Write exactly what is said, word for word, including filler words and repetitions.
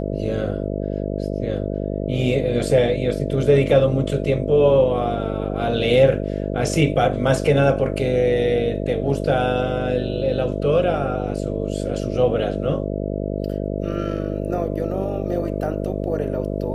Ya, hostia. Y, eh, o sea, y hostia, tú has dedicado mucho tiempo a, a leer así, pa- más que nada porque te gusta el, el autor a, a sus, a sus obras, ¿no? Mm, no, yo no me voy tanto por el autor